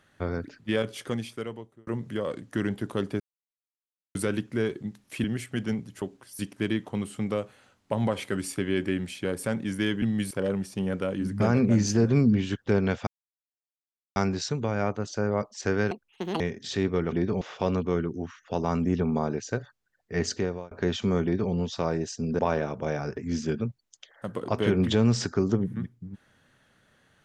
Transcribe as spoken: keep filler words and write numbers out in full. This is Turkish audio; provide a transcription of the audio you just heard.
Evet. Diğer çıkan işlere bakıyorum. Ya görüntü kalitesi, özellikle Filmiş miydin, çok zikleri konusunda bambaşka bir seviyedeymiş ya. Sen izleyebilir misin, sever misin ya da Yüzüklerin Ben Efendisi'ni? izledim Yüzüklerin Efendisi'ni. Bayağı da seve severim. E, şey böyle öyleydi. O fanı böyle uf falan değilim maalesef. Eski ev arkadaşım öyleydi. Onun sayesinde bayağı bayağı izledim. Ha, ba- be- Atıyorum bir- canı sıkıldı. Hı.